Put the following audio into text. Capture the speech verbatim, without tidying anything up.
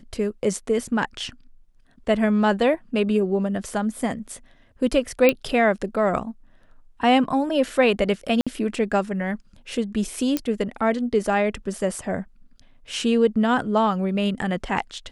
to is this much, that her mother may be a woman of some sense, who takes great care of the girl. I am only afraid that if any future governor should be seized with an ardent desire to possess her, she would not long remain unattached.